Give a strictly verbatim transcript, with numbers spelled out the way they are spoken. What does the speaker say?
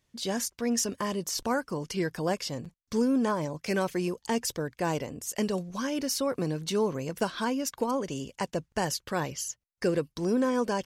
just bring some added sparkle to your collection. Blue Nile can offer you expert guidance and a wide assortment of jewelry of the highest quality at the best price. Go to Blue Nile dot